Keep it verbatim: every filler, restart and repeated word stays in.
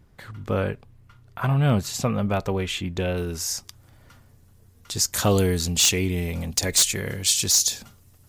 but I don't know, it's just something about the way she does just colors and shading and texture. It's just